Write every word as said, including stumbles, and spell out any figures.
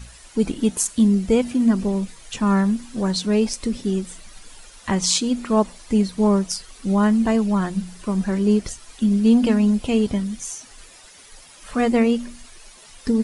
with its indefinable charm, was raised to his, as she dropped these words one by one from her lips in lingering cadence. Frederick, to